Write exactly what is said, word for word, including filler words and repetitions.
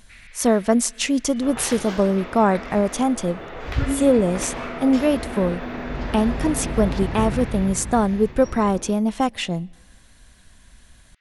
Servants treated with suitable regard are attentive, zealous, and grateful, and consequently everything is done with propriety and affection.